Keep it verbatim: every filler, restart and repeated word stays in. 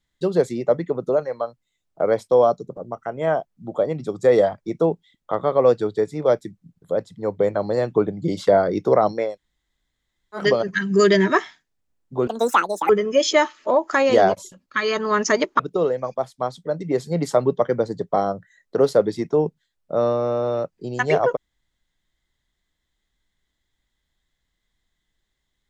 Jogja sih, tapi kebetulan emang resto atau tempat makannya bukanya di Jogja ya. Itu kakak kalau Jogja sih wajib wajib nyobain namanya Golden Geisha. Itu ramen. Golden, golden apa? Golden Geisha. Golden Geisha. Oh, kayak yes. kayak nuansa Jepang. Betul, emang pas masuk nanti biasanya disambut pakai bahasa Jepang. Terus habis itu uh, ininya itu... apa?